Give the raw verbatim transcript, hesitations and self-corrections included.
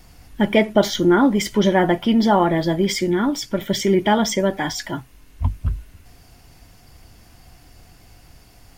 Aquest personal disposarà de quinze hores addicionals per facilitar la seva tasca.